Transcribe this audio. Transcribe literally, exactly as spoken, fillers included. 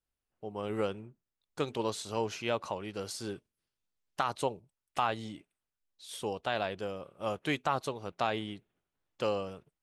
我们人更多的时候需要考虑的是大众大义所带来的，呃，对大众和大义的